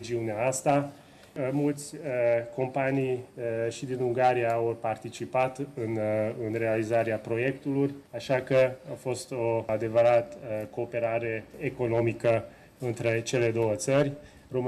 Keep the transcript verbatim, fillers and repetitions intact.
regiunea asta. Mulți companii și din Ungaria au participat în, în realizarea proiectului, așa că a fost o adevărată cooperare economică între cele două țări.